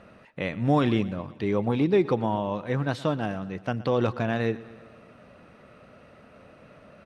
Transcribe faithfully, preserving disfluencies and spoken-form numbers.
Eh, muy lindo, te digo, muy lindo y como es una zona donde están todos los canales